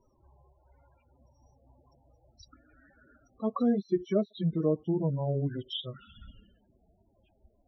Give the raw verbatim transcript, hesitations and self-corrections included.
Какая сейчас температура на улице?